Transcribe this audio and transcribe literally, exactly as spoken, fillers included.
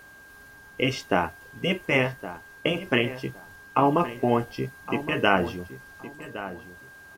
está de pé em frente a uma ponte de pedágio.